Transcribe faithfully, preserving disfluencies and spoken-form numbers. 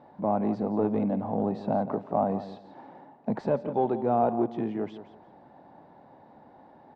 bodies a living and holy sacrifice, acceptable to God, which is your